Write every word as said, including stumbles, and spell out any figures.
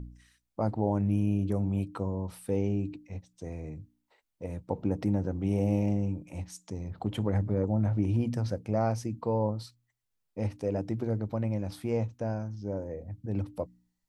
Bad Bunny, John Mico, Fake, este, eh, pop latina también, este, escucho por ejemplo algunas viejitas, o sea, clásicos, este, la típica que ponen en las fiestas, o sea, de, de los papás.